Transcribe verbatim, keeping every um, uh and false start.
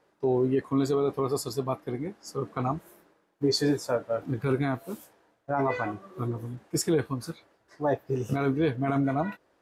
तो ये खुलने से पहले थोड़ा सा सर से बात करेंगे। सर आपका नाम? विश्वजीत सरकार। घर का है आपका? रंगापानी। रंगापानी। किसके लिए फ़ोन सर? वाइफ के लिए। मैडम के लिए? मैडम का नाम?